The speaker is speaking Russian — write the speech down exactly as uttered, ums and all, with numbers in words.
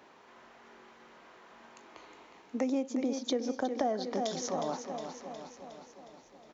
Да я тебе сейчас закатаю за такие слова.